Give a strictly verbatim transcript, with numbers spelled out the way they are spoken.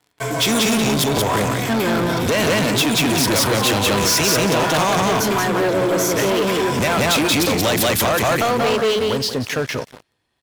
Judy Warren. Hello. Then Judy discovered John Cena dot com. Into my little escape. Now Judy's a life party. Oh, baby. Winston Churchill.